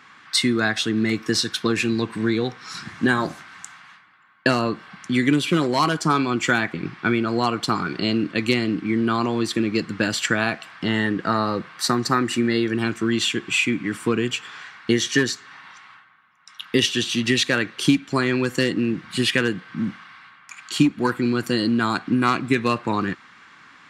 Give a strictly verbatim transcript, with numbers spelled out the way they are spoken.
to actually make this explosion look real. Now, uh, you're going to spend a lot of time on tracking. I mean, a lot of time. And again, you're not always going to get the best track. And uh, sometimes you may even have to reshoot your footage. It's just, it's just, you just got to keep playing with it and just got to keep working with it and not, not give up on it.